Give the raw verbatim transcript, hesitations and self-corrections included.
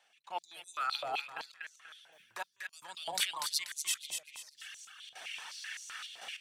quand on va d'avant d'entrer dans le